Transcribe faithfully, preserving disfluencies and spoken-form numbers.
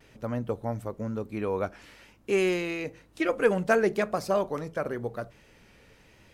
departamento Juan Facundo Quiroga. Eh, quiero preguntarle qué ha pasado con esta revocación.